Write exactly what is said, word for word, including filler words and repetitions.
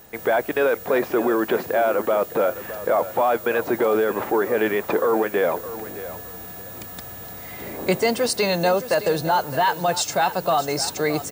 Back into that place that we were just at about, uh, about five minutes ago there before we headed into Irwindale. It's interesting to note that there's not that much traffic on these streets.